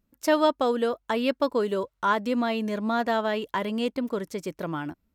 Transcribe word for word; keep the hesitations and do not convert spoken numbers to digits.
ചൗവ Paulo Ayyappa Coelho ആദ്യമായി നിർമ്മാതാവായി അരങ്ങേറ്റം കുറിച്ച ചിത്രമാണ്.